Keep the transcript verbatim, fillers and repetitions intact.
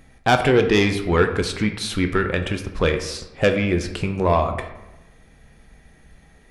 After a day's work, a street sweeper enters the place. Heavy as King Log.